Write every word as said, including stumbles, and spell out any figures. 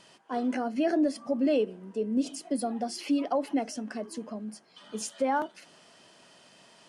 Ein gravierendes Problem, dem nicht besonders viel Aufmerksamkeit zukommt, ist der